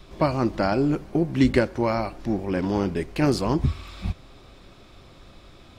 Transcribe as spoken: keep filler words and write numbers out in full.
parentale obligatoire pour les moins de quinze ans.